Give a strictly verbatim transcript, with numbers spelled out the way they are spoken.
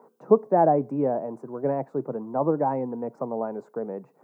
took that idea and said, we're going to actually put another guy in the mix on the line of scrimmage